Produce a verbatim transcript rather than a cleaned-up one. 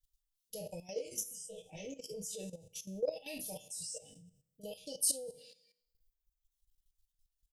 Dabei ist es doch eigentlich unsere Natur, einfach zu sein. Noch dazu